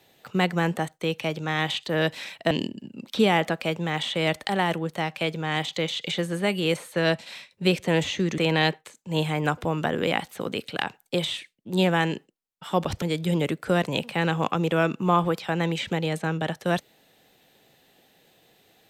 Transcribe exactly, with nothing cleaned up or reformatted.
megmentették egymást, kiálltak egymásért, elárulták egymást, és, és ez az egész végtelenül sűrű történet néhány napon belül játszódik le. És nyilván Habat megy egy gyönyörű környéken, ahol, amiről ma, hogyha nem ismeri az ember a történetet,